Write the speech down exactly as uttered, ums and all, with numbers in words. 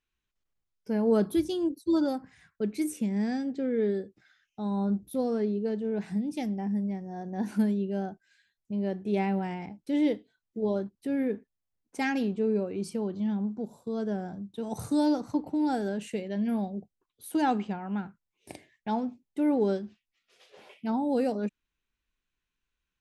对，我最近做的，我之前就是，嗯、做了一个就是很简单很简单的一个那个 D I Y，就是我就是家里就有一些我经常不喝的，就喝了喝空了的水的那种塑料瓶儿嘛，然后就是我，然后我有的。